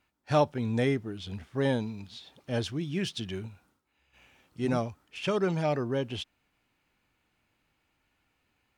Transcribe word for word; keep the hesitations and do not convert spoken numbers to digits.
helping neighbors and friends as we used to do, you know, show them how to register